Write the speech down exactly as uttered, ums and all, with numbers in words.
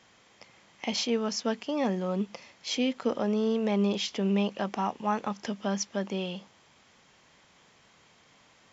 as she was working alone she could only manage to make about one octopus per day